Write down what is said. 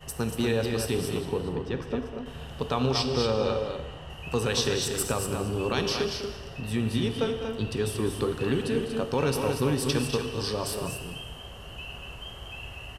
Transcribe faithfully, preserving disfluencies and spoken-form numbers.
переосмысление исходного текста, потому что, возвращаясь к сказанному раньше, Дзюндиита интересуют только люди, которые столкнулись с чем-то ужасным.